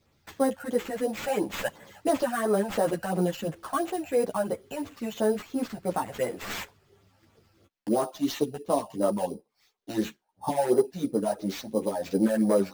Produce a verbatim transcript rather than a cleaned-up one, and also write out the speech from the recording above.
With criticism since, Mister Hyman said the governor should concentrate on the institutions he supervises. What he should be talking about is how the people that he supervises, the members